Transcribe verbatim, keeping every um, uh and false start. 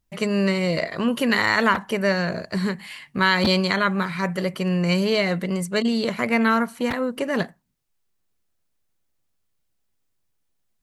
لكن آه، ممكن ألعب كده مع يعني ألعب مع حد، لكن هي بالنسبة لي حاجة أنا أعرف فيها أوي كده لا.